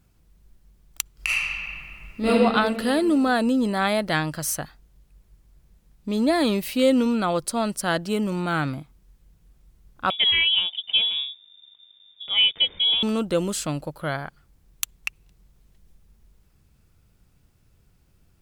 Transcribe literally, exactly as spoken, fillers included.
Mewɔ ankaa enum a ne nyinaa yɛ dankasa. Minyaa mfie enum na wɔtɔ ntade enum maa me. No da mu sonko koraa.